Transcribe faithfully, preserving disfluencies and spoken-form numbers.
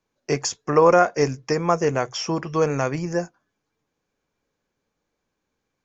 Explora el tema del absurdo en la vida.